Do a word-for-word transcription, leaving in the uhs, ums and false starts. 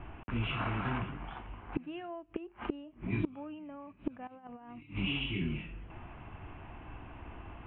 Диопики, буйно, голова.